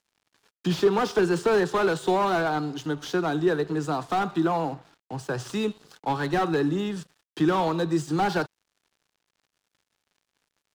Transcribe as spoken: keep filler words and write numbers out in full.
Puis chez moi, je faisais ça des fois le soir, je me couchais dans le lit avec mes enfants, puis là, on, on s'assit, on regarde le livre, puis là, on a des images à